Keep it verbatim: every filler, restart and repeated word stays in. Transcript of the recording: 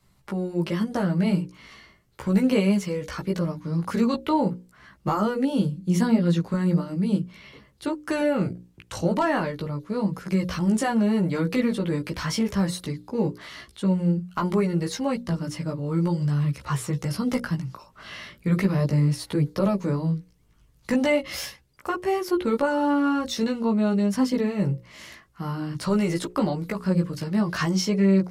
보게 한 다음에 보는 게 제일 답이더라고요. 그리고 또 마음이 이상해가지고 고양이 마음이 조금 더 봐야 알더라고요. 그게 당장은 열 개를 줘도 열 개 다 싫다 할 수도 있고 좀 안 보이는데 숨어 있다가 제가 뭘 먹나 이렇게 봤을 때 선택하는 거 이렇게 봐야 될 수도 있더라고요. 근데 카페에서 돌봐주는 거면은 사실은 아 저는 이제 조금 엄격하게 보자면 간식을